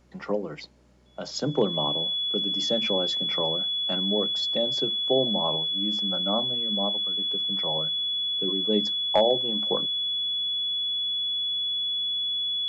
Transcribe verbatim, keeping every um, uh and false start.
controllers, a simpler model for the decentralized controller, and a more extensive full model used in the nonlinear model predictive controller that relates all the important